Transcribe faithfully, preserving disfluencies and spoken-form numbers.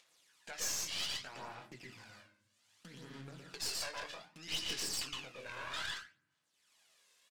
Das da beginnen. Es ist einfach nicht das Ziel.